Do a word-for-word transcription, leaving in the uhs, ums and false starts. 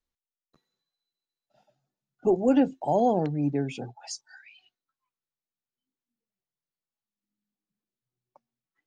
But what if all our readers are whispering?